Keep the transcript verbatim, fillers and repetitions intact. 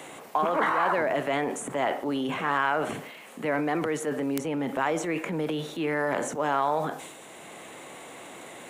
all of the other events that we have. There are members of the Museum Advisory Committee here as well.